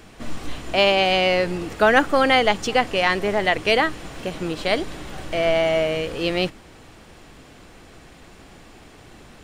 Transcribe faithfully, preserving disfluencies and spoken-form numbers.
Eh, conozco a una de las chicas que antes era la arquera, que es Michelle, eh, y me